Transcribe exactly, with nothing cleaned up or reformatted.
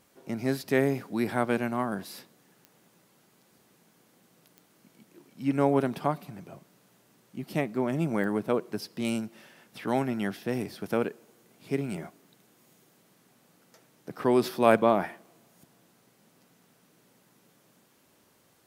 in his day, we have it in ours. You know what I'm talking about. You can't go anywhere without this being thrown in your face, without it hitting you. The crows fly by.